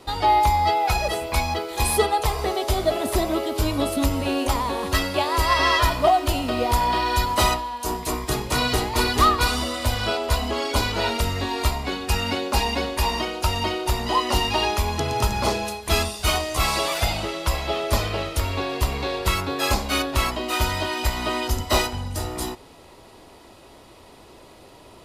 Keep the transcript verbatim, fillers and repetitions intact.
Solamente me queda abrazar lo que fuimos un día. ¡Qué agonía!